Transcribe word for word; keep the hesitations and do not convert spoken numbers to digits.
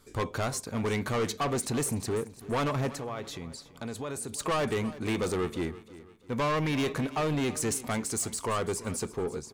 podcast and would encourage others to listen to it, why not head to iTunes and, as well as subscribing, leave us a review. Novara Media can only exist thanks to subscribers and supporters.